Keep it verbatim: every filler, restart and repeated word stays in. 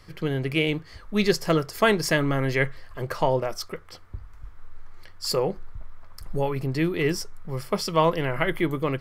within the game. We just tell it to find the sound manager and call that script. So what we can do is, well, first of all, in our hierarchy we're going to